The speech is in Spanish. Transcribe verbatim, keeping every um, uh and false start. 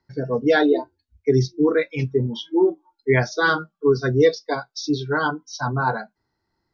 ferroviaria que discurre entre Moscú, Riazán, Ruzayevska, Syzran, Samara.